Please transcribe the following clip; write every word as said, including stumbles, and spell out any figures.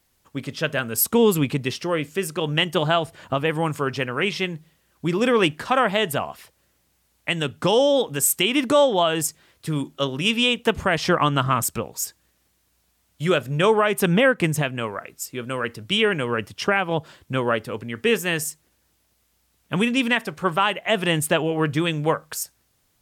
We could shut down the schools. We could destroy physical, mental health of everyone for a generation. We literally cut our heads off. And the goal, the stated goal was to alleviate the pressure on the hospitals. You have no rights. Americans have no rights. You have no right to be here, no right to travel, no right to open your business. And we didn't even have to provide evidence that what we're doing works.